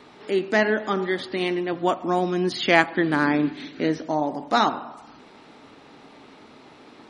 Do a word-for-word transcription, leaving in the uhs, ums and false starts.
a better understanding of what Romans chapter nine is all about.